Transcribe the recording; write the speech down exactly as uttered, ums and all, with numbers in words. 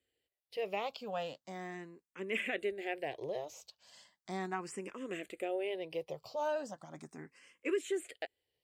to evacuate, and I knew I didn't have that list. And I was thinking, oh, I'm going to have to go in and get their clothes. I've got to get their, it was just,